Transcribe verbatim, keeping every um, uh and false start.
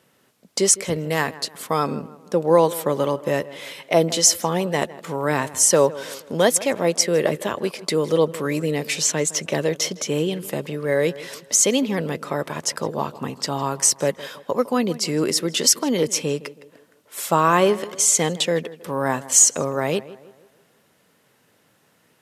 disconnect from the world for a little bit and just find that breath. So let's get right to it. I thought we could do a little breathing exercise together today in February. I'm sitting here in my car about to go walk my dogs, but what we're going to do is we're just going to take five centered breaths, all right?